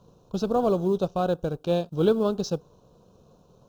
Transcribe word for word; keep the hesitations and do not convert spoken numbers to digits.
Questa prova l'ho voluta fare perché volevo anche sapere